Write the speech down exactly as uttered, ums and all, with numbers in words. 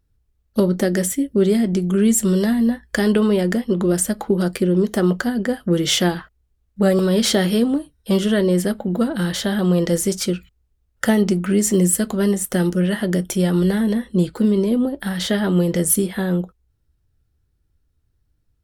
Obutagasi buri aha digurizi munaana kandi omuyaga nigubaasa kuhuha kiromita mukaaga buri shaaha. Bwanyima y'eshaaha emwe enjura neeza kugwa aha shaaha mwenda z'ekiro kandi digurizi niziza kuba nizitamburira ahagati ya munaana n'ikumi n'emwe aha shaaha mwenda z'eihangwe.